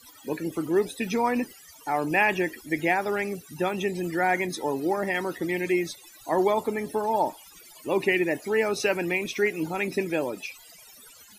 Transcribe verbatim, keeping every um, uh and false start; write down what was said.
Looking for groups to join? Our Magic, the Gathering, Dungeons and Dragons, or Warhammer communities are welcoming for all. Located at three oh seven Main Street in Huntington Village.